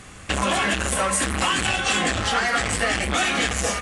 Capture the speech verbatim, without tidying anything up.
Trying to understand.